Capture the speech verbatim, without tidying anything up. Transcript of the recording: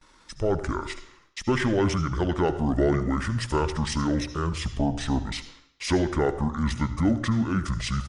Podcast, specializing in helicopter evaluations, faster sales, and superb service. Celicopter is the go-to agency